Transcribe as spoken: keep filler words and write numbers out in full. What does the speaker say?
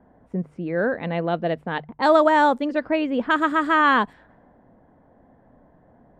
sincere. And I love that it's not L O L, things are crazy, ha ha ha ha.